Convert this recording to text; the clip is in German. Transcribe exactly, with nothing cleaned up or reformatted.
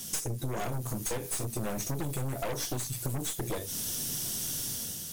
Im dualen Konzept sind die neuen Studiengänge ausschließlich berufsbegleitend.